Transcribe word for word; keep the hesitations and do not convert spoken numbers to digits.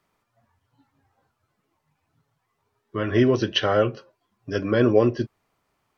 When he was a child, that man wanted